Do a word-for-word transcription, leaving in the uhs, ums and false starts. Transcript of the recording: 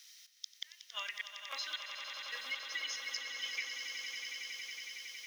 Tali organi possono essere organizzazioni specifiche.